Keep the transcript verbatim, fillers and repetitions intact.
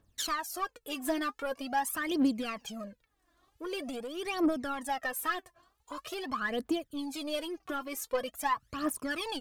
शाश्वत एकजना प्रतिभाशाली विद्यार्थी हुन्। उनले धेरै राम्रो दर्जाका साथ अखिल भारतीय इन्जिनियरिङ प्रवेश परीक्षा पास गरे नि।